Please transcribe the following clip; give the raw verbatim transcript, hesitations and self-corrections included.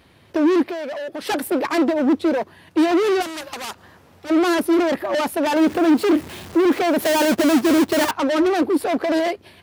wiilkayga oo shakhsi gacanta ugu jiro iyo wiil la madaba ilmahaas yarka waa sagaal iyo toban jir wiilkayga sagaal iyo toban jir jira agoonnimo ku soo kariyay